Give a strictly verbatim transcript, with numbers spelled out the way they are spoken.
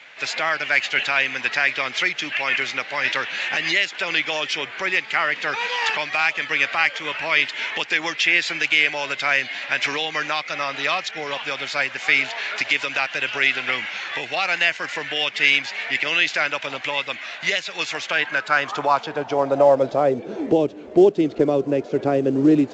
The start of extra time, and they tagged on three two-pointers and a pointer, and yes, Donegal showed brilliant character to come back and bring it back to a point, but they were chasing the game all the time, and Tyrone were knocking on the odd score up the other side of the field to give them that bit of breathing room. But what an effort from both teams. You can only stand up and applaud them. Yes, it was frustrating at times to watch it during the normal time, but both teams came out in extra time and really